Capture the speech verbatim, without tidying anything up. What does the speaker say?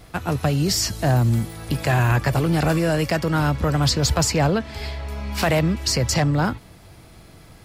al País eh, i que Catalunya Ràdio ha dedicat una programació especial, farem, si et sembla,